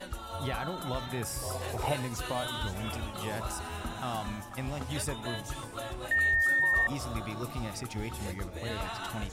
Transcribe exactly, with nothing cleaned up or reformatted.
Yeah, I don't love this landing spot going to the Jets. Um, and like you said, we'll easily be looking at a situation where you have a player that's twenty